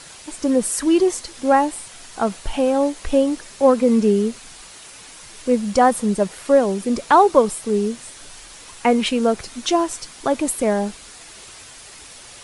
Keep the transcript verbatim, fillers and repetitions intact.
dressed in the sweetest dress of pale pink organdy, with dozens of frills and elbow sleeves, and she looked just like a seraph.